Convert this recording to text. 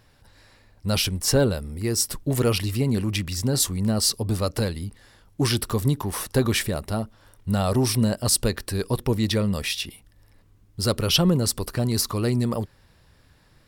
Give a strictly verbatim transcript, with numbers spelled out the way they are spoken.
Naszym celem jest uwrażliwienie ludzi biznesu i nas, obywateli, użytkowników tego świata, na różne aspekty odpowiedzialności. Zapraszamy na spotkanie z kolejnym